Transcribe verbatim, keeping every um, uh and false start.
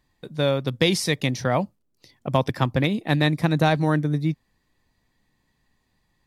the the basic intro about the company, and then kind of dive more into the details.